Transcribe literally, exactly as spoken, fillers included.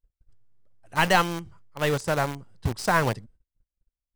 อาดัมอะลัยฮิวะซัลลัมถูกสร้างมาจาก